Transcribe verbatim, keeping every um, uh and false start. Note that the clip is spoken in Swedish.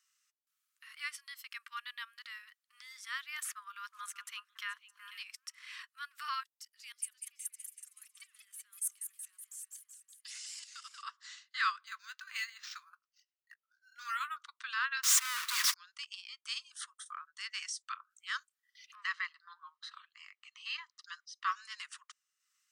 Jag är så nyfiken på, nu nämnde du nya resmål och att man ska tänka nytt. Men vart rent statistiskt åker vi svenskar främst? Ja, ja, men då är det ju så. Några av de populära resmålen, det är, det är fortfarande det är Spanien. Mm. Där väldigt många också har lägenhet, men Spanien är fortfarande